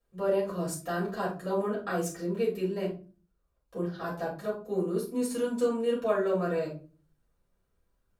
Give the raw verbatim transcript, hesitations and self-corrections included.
बरें घोस्तान खातलों म्हूण आयस्क्रीम घेतिल्लें, पूण हातांतलो कोनूच निसरून जमनीर पडलो मरे.